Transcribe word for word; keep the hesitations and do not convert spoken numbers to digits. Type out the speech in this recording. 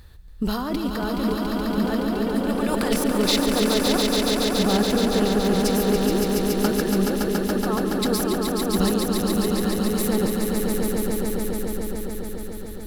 భారీ గాలులు నలుగురు కలిసిన వర్షం తర్వాత బాత్రూమ్ తలుపు తెరిచేసరికి అక్కడ ఉన్న పాము చూసి భయం